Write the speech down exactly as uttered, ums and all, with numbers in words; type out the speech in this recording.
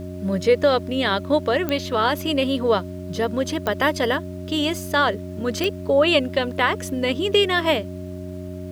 मुझे तो अपनी आंखों पर विश्वास ही नहीं हुआ जब मुझे पता चला कि इस साल मुझे कोई इनकम टैक्स नहीं देना है।